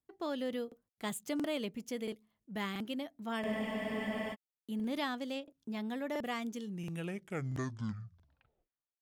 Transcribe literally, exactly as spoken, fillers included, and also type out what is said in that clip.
പോലൊരു കസ്റ്റമറെ ലഭിച്ചതിൽ ബാങ്കിന് വളരെ ഇന്ന് രാവിലെ ഞങ്ങളുടെ ബ്രാഞ്ചിൽ നിങ്ങളെ കണ്ടതിൽ